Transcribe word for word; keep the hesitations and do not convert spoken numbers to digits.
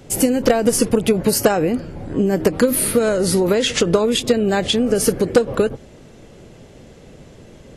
Истина трябва да се противопостави на такъв зловещ, чудовищен начин да се потъпкат